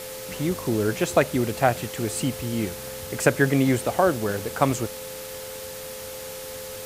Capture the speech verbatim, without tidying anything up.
G P U cooler just like you would attach it to a C P U, except you're going to use the hardware that comes with